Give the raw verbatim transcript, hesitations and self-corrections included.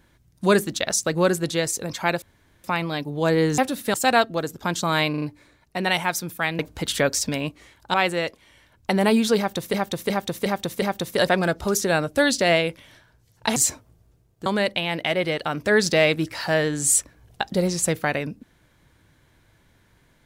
what is the gist? Like, what is the gist? And I try to find, like, what is, I have to feel set up, what is the punchline? And then I have some friend like, pitch jokes to me. Otherwise it, and then I usually have to, have to, have to, have to, have to, if I'm going to post it on a Thursday, I have to film it and edit it on Thursday because, uh, did I just say Friday?